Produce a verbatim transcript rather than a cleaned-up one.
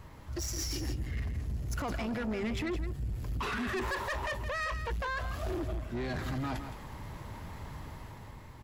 It's called anger management? Yeah, I'm not